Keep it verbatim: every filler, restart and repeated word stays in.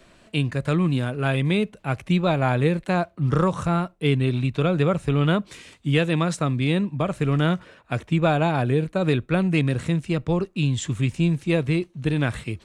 En Cataluña, la EMET activa la alerta roja en el litoral de Barcelona y además también Barcelona activa la alerta del plan de emergencia por insuficiencia de drenaje.